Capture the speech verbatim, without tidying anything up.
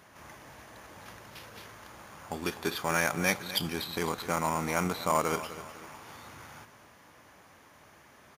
I'll lift this one out next and just see what's going on on the underside of it.